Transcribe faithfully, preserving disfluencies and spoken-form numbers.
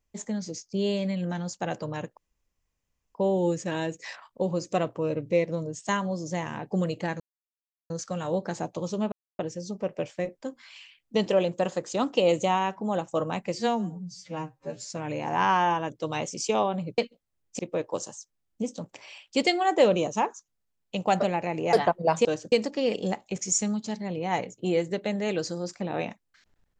que nos sostienen, manos para tomar cosas, ojos para poder ver dónde estamos, o sea, comunicarnos con la boca, o sea, todo eso me parece súper perfecto dentro de la imperfección, que es ya como la forma de que somos, la personalidad dada, la toma de decisiones, ese tipo de cosas. ¿Listo? Yo tengo una teoría, ¿sabes? En cuanto a la realidad. Siento que la, existen muchas realidades y es depende de los ojos que la vean.